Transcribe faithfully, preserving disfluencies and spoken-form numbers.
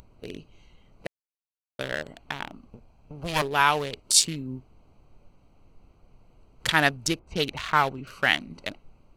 um, we allow it to kind of dictate how we friend. And